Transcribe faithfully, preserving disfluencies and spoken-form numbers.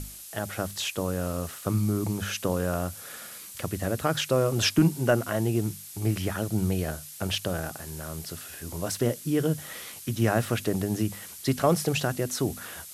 Erbschaftssteuer, Vermögensteuer, Kapitalertragssteuer, und es stünden dann einige Milliarden mehr an Steuereinnahmen zur Verfügung. Was wäre Ihre Idealvorstellung? Denn Sie, Sie trauen es dem Staat ja zu.